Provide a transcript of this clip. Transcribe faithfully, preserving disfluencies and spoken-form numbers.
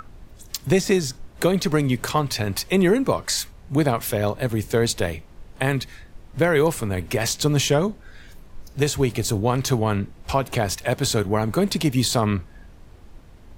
This is going to bring you content in your inbox without fail every Thursday. And very often they're guests on the show. This week it's a one-to-one podcast episode where I'm going to give you some